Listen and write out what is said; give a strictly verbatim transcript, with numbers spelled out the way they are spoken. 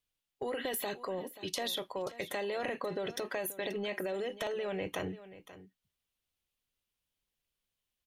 Ur gezako, itsasoko eta lehorreko dortoka ezberdinak daude talde honetan.